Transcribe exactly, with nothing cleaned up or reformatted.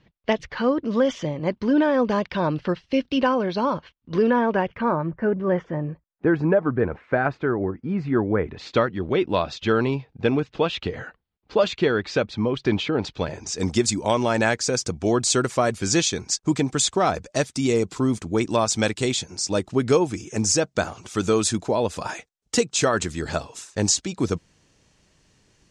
That's code LISTEN at Blue Nile dot com for fifty dollars off. Blue Nile dot com, code LISTEN. There's never been a faster or easier way to start your weight loss journey than with PlushCare. PlushCare accepts most insurance plans and gives you online access to board-certified physicians who can prescribe F D A-approved weight loss medications like Wegovy and Zepbound for those who qualify. Take charge of your health and speak with a